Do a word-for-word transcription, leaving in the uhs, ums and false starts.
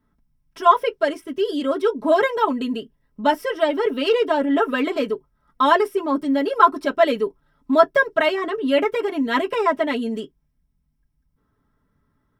Traffic పరిస్థితి ఈరోజు ఘోరంగా ఉండింది. బస్సు డ్రైవర్ వేరే దారుల్లో వెళ్ళలేదు, ఆలస్యం అవుతుందని మాకు చెప్పలేదు. మొత్తం ప్రయాణం ఎడతెగని నరకయాతన అయింది.